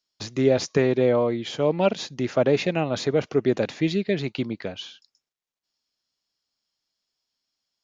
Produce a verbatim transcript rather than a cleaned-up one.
Els diestereoisòmers difereixen en les seves propietats físiques i químiques.